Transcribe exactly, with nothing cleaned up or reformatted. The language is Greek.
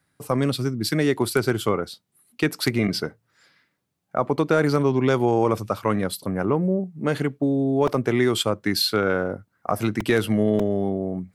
θα μείνω σε αυτή την πισίνα για είκοσι τέσσερις ώρες. Και έτσι ξεκίνησε. Από τότε άρχισα να το δουλεύω όλα αυτά τα χρόνια στο μυαλό μου, μέχρι που όταν τελείωσα τις ε, αθλητικές μου